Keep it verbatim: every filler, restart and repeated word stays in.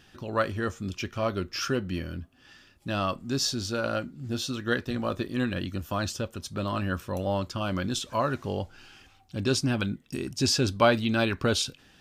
right here from the Chicago Tribune. Now, this is a, this is a great thing about the internet. You can find stuff that's been on here for a long time. And this article, it doesn't have an, it just says by the United Press.